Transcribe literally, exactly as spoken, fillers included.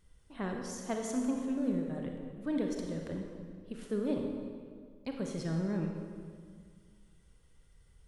House had a something familiar about it. Windows stood open. He flew in. It was his own room.